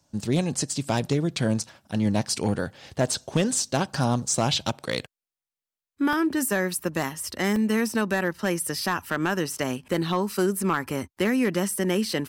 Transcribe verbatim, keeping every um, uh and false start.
and three sixty-five day returns on your next order. That's quince.com slash upgrade. Mom deserves the best, and there's no better place to shop for Mother's Day than Whole Foods Market. They're your destination